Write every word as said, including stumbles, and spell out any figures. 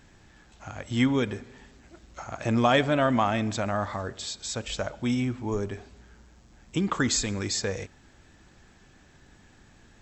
uh, you would uh, enliven our minds and our hearts such that we would increasingly say,